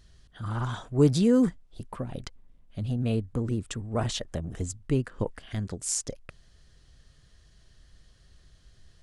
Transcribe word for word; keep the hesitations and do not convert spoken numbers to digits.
"Ah, would you?" he cried, and he made believe to rush at them with his big hook-handled stick.